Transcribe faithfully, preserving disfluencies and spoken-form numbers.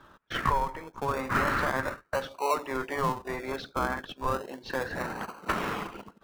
Scouting for aliens and escort duty of various kinds were incessant.